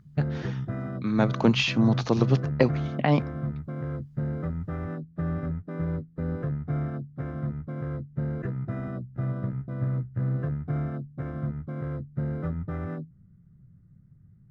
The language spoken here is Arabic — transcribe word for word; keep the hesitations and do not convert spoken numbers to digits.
ما بتكونش متطلبات قوي يعني.